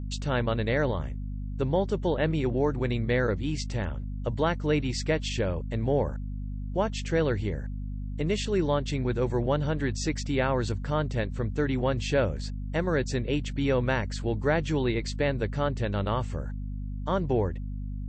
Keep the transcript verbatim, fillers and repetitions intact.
time on an airline, the multiple Emmy Award-winning Mayor of Easttown, a Black Lady sketch show, and more. Watch trailer here. Initially launching with over one hundred sixty hours of content from thirty-one shows, Emirates and H B O Max will gradually expand the content on offer. On board.